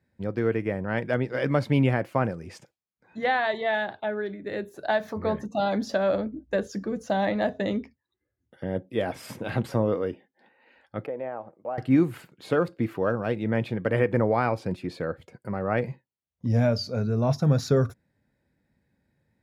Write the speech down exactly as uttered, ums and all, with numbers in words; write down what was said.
You'll do it again, right? I mean, it must mean you had fun at least. Yeah, yeah, I really did. I forgot yeah. the time, so that's a good sign, I think. Uh, yes, absolutely. Okay, now, Black, you've surfed before, right? You mentioned it, but it had been a while since you surfed. Am I right? Yes, uh, the last time I surfed